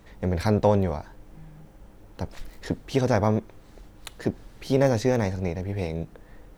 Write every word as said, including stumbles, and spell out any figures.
ยังเป็นขั้นต้นอยู่อะแต่คือพี่เข้าใจว่าคือพี่น่าจะเชื่อในสักนิดนะพี่เพลง